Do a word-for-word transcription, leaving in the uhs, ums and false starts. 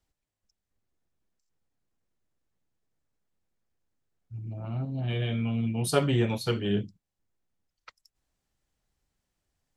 Ah, é, não, não sabia, não sabia.